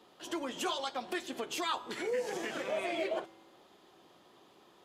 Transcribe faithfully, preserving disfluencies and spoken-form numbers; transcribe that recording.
Do his jaw like I'm fishing for trout.